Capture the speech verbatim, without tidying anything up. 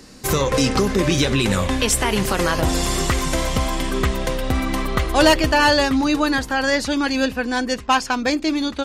Y Cope Villablino. Estar informado. Hola, ¿qué tal? Muy buenas tardes. Soy Maribel Fernández. Pasan veinte minutos.